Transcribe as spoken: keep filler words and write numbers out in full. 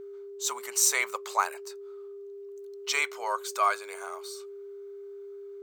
so we can save the planet. Jay Porks dies in your house.